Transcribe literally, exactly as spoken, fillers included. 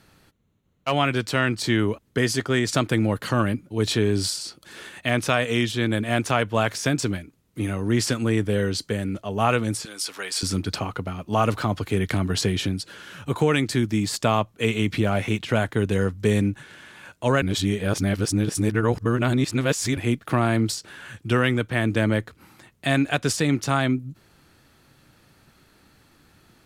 I wanted to turn to basically something more current, which is anti-Asian and anti-Black sentiment. You know, recently there's been a lot of incidents of racism to talk about, a lot of complicated conversations. According to the Stop A A P I Hate Tracker, there have been already hate crimes during the pandemic. And at the same time,